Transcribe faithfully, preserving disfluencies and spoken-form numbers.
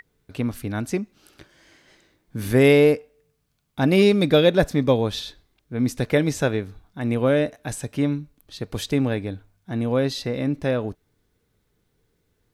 החלקים הפיננסיים, ואני מגרד לעצמי בראש, ומסתכל מסביב. אני רואה עסקים שפושטים רגל, אני רואה שאין תיירות.